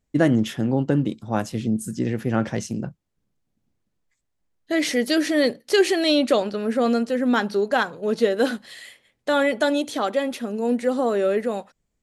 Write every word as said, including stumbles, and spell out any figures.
一旦你成功登顶的话，其实你自己是非常开心的。确实就是就是那一种怎么说呢，就是满足感。我觉得，当当你挑战成功之后，有一种